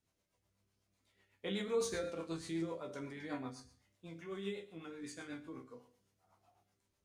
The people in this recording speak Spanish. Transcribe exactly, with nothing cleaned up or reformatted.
El libro se ha traducido a treinta idiomas, incluye una edición en turco.